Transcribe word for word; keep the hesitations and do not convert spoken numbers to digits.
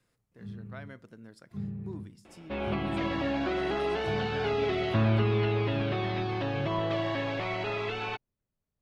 There's your environment, but then there's like movies, T V.